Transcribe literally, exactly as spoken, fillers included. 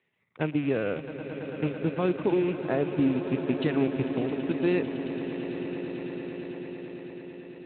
And the, uh, the, the vocals and the, the, the general performance of it,